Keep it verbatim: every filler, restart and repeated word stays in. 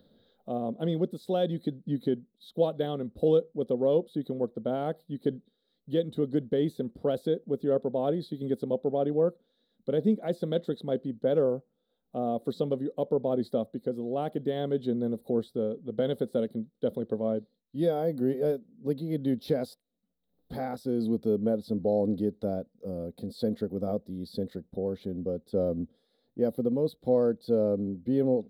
Um, I mean, with the sled, you could you could squat down and pull it with a rope so you can work the back. You could get into a good base and press it with your upper body so you can get some upper body work. But I think isometrics might be better uh, for some of your upper body stuff because of the lack of damage and then, of course, the, the benefits that it can definitely provide. Yeah, I agree. Uh, like you could do chest passes with the medicine ball and get that uh, concentric without the eccentric portion. But, um, yeah, for the most part, um, being able